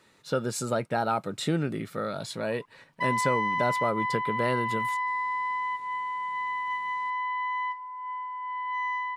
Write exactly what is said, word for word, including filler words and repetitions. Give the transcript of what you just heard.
So this is like that opportunity for us, right? And so that's why we took advantage of